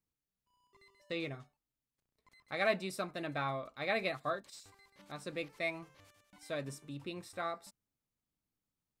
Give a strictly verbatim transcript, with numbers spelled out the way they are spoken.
So, you know. I gotta do something about... I gotta get hearts. That's a big thing. So this beeping stops.